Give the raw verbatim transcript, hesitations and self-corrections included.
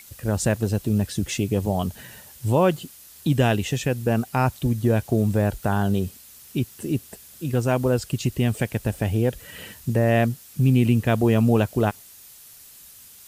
a szervezetünknek szüksége van. Vagy ideális esetben át tudja konvertálni. Itt, itt igazából ez kicsit ilyen fekete-fehér, de minél inkább olyan molekulák